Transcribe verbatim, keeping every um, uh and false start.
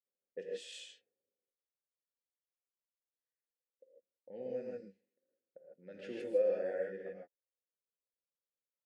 إيش؟ عموما ما نشوف بقى يعني.